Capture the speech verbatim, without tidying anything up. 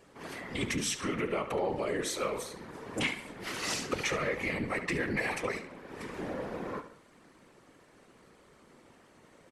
You two screwed it up all by yourselves. But try again, my dear Natalie.